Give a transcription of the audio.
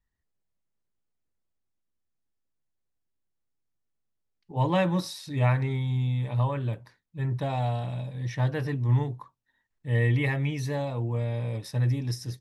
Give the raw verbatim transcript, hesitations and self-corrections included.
والله بص، يعني هقول لك انت، شهادات البنوك آه، ليها ميزة، وصناديق الاستثمار